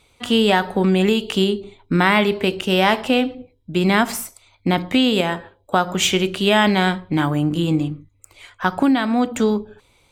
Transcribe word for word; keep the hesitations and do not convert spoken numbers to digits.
haki ya kumiliki mali peke yake binafsi na pia kwa kushirikiana na wengine. Hakuna mtu